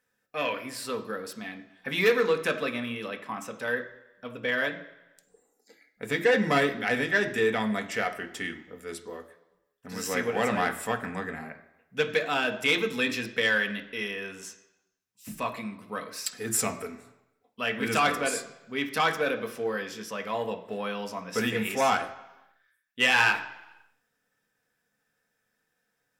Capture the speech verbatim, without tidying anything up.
Oh, he's so gross, man. Have you ever looked up like any like concept art of the Baron? I think I might. I think I did on like chapter two of this book, and was like, "What, what am like. I fucking looking at?" The uh, David Lynch's Baron is fucking gross. It's something. Like we've talked gross. about it. We've talked about it before. It's just like all the boils on this. But face. He can fly. Yeah.